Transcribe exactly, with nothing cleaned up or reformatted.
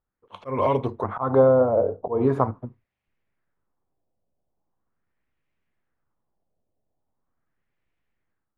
تختار الارض تكون حاجه كويسه.